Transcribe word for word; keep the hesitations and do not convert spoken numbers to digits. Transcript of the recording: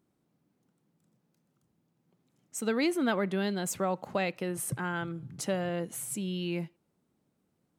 So the reason that we're doing this real quick is um, to see